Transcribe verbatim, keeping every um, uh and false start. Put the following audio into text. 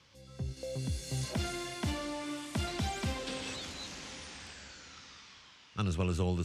And as well as all the